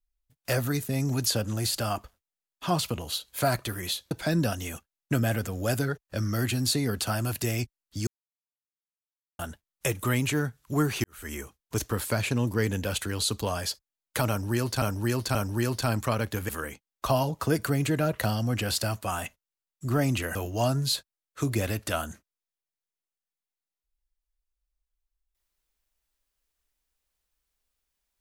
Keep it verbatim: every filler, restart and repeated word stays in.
everything would suddenly stop. Hospitals, factories depend on you. No matter the weather, emergency, or time of day, you on. At Grainger, we're here for you with professional-grade industrial supplies. Count on real-time, real-time, real-time product delivery. Call, click Grainger dot com, or just stop by. Grainger, the ones who get it done.